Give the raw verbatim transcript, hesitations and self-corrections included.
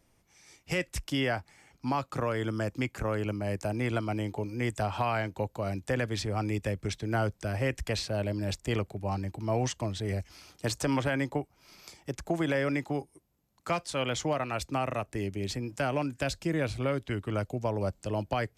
hetkiä, makroilmeet, mikroilmeitä, niillä mä niin kuin, niitä haen koko ajan. Televisiohan niitä ei pysty näyttämään hetkessä, eli minä tilkuvaan, niin kuin mä uskon siihen. Ja sitten semmoiseen, niin kuin, että kuville ei ole niin kuin katsojille suoranaista narratiivia. Siinä, täällä on, tässä kirjassa löytyy kyllä kuvaluettelo, on paik-